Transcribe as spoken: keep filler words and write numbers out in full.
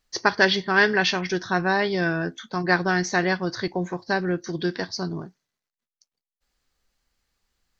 se partager quand même la charge de travail euh, tout en gardant un salaire euh, très confortable pour deux personnes, ouais.